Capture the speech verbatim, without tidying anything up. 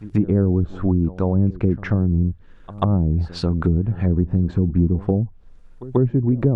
The air was sweet, the landscape charming. I, so good, everything so beautiful. Where should we go?